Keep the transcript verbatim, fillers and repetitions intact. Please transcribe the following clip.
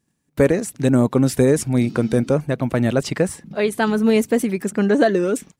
Pérez, de nuevo con ustedes, muy contento de acompañar a las chicas. Hoy estamos muy específicos con los saludos.